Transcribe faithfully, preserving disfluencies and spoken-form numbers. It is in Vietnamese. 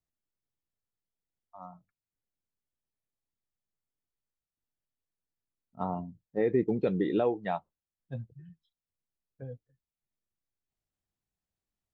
À, à, thế thì cũng chuẩn bị lâu nhỉ.